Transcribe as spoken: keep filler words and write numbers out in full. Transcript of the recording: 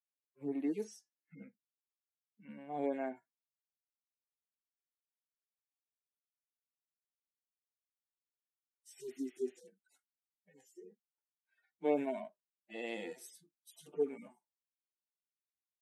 ¿dos mil diez? No veo nada. Sí, sí, sí, sí. Este, bueno, eh, Super uno.